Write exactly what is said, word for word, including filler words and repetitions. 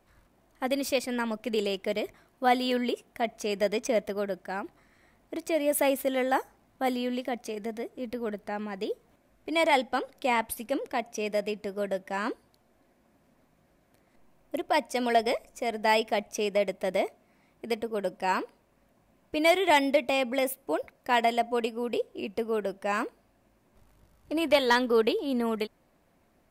അതിനുശേഷം നമുക്കിതിലേക്കൊരു വലിയുള്ളി കട്ട് ചെയ്തത് ചേർത്ത് കൊടുക്കാം. ഒരു ചെറിയ സൈസിലുള്ള വലിയുള്ളി കട്ട് ചെയ്തത് ഇട്ട് കൊടുത്താൽ മതി. പിന്നെ ഒരല്പം ക്യാപ്സിക്കം കട്ട് ചെയ്തത് ഇട്ട് കൊടുക്കാം. ഒരു പച്ചമുളക് ചെറുതായി കട്ട് ചെയ്തെടുത്തത് ഇതിട്ട് കൊടുക്കാം. പിന്നെ ഒരു രണ്ട് ടേബിൾ സ്പൂൺ കടലപ്പൊടി കൂടി ഇട്ട് കൊടുക്കാം. ഇനി ഇതെല്ലാം കൂടി ഈ നൂഡിൽ